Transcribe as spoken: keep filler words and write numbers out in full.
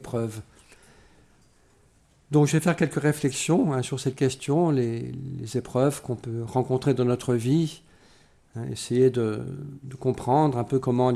épreuve. Donc je vais faire quelques réflexions hein, sur cette question, les, les épreuves qu'on peut rencontrer dans notre vie, hein, essayer de, de comprendre un peu comment